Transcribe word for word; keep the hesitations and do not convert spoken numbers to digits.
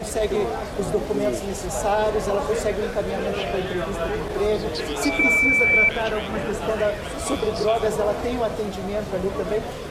Consegue os documentos necessários, ela consegue o encaminhamento para a entrevista de emprego. Se precisa tratar alguma questão da, sobre drogas, ela tem o atendimento ali também.